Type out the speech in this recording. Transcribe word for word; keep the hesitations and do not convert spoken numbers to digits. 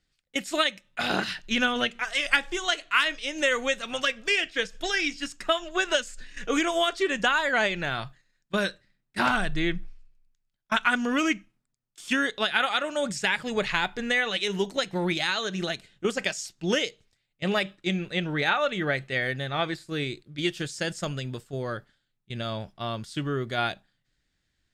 it's like, uh, you know, like, I, I feel like I'm in there with them. I'm like, Beatrice, please just come with us. We don't want you to die right now. But God, dude, I, I'm really curious. Like, I don't, I don't know exactly what happened there. Like, it looked like reality, like it was like a split and like in, in reality right there. And then obviously Beatrice said something before, you know, um, Subaru got